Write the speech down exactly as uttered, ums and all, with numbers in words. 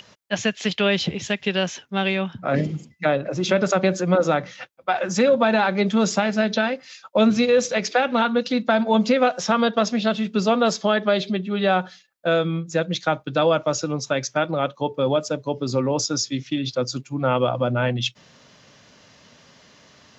Das setzt sich durch. Ich sag dir das, Mario. Geil. Also ich werde das ab jetzt immer sagen. S E O bei der Agentur SciSci und sie ist Expertenratmitglied beim O M T Summit, was mich natürlich besonders freut, weil ich mit Julia, ähm, sie hat mich gerade bedauert, was in unserer Expertenratgruppe, WhatsApp-Gruppe so los ist, wie viel ich da zu tun habe. Aber nein, ich